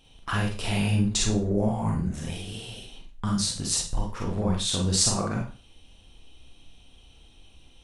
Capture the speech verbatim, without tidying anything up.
I came to warn thee, answered the sepulchral voice of the saga.